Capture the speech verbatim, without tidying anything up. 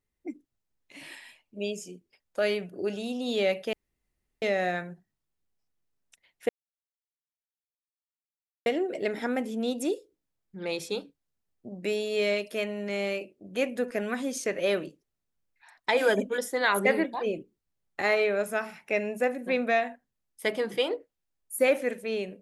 ماشي. طيب قوليلي كام فيلم لمحمد هنيدي. ماشي. بي كان جده كان محي الشرقاوي. ايوه ده فول الصين العظيم سافر صح. فين؟ ايوه صح، كان سافر صح. فين بقى؟ ساكن فين؟ سافر فين؟